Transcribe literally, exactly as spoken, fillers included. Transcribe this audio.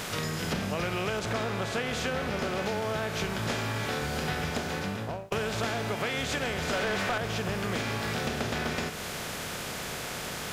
A little less conversation, a little more action. All this aggravation ain't satisfaction in me.